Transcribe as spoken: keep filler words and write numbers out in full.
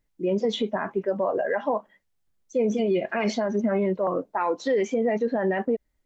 连着去打 pickleball 了，然后渐渐也爱上这项运动，导致现在就算男朋友